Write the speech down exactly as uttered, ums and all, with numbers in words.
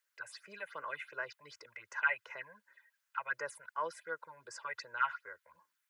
das viele von euch vielleicht nicht im Detail kennen, aber dessen Auswirkungen bis heute nachwirken.